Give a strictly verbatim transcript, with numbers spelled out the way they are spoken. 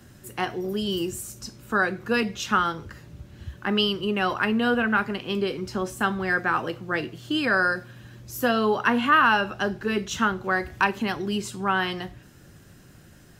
at least for a good chunk. I mean, you know, I know that I'm not going to end it until somewhere about like right here. So I have a good chunk where I can at least run